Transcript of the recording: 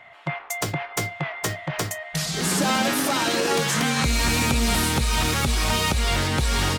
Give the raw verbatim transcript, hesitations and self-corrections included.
It's hard to follow dreams.